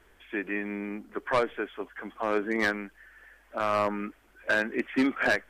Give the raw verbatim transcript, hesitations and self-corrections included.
in the process of composing and um, and its impact